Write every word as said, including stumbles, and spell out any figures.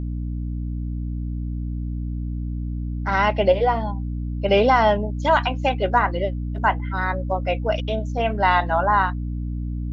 À cái đấy là cái đấy là chắc là anh xem cái bản đấy là cái bản Hàn, còn cái của em xem là nó là